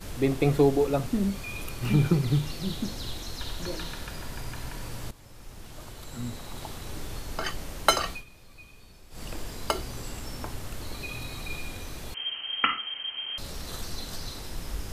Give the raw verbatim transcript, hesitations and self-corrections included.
Binting subo lang. Hmm.